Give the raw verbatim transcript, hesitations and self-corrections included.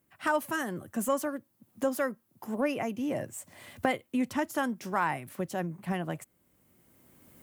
How fun, because those are those are great ideas. But you touched on drive, which I'm kind of like,